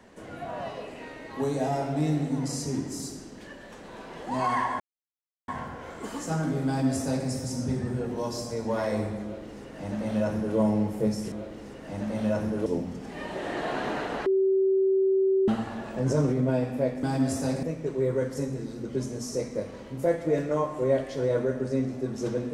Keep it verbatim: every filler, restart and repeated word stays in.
We are men in suits. Now, some of you may mistake us for some people who have lost their way and ended up at the wrong festival and ended up at the wrong. And some of you may, in fact, may mistake think that we are representatives of the business sector. In fact, we are not. We actually are representatives of an